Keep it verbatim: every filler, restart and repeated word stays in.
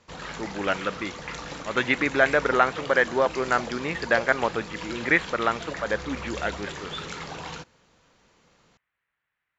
satu bulan lebih. MotoGP Belanda berlangsung pada dua puluh enam Juni, sedangkan MotoGP Inggris berlangsung pada tujuh Agustus.